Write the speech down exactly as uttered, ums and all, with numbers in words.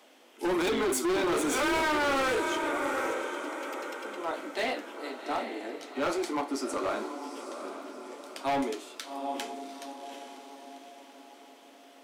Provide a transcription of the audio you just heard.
Um Himmels Willen, was ist das? Daniel? Ja, sie macht das jetzt allein. Hau mich.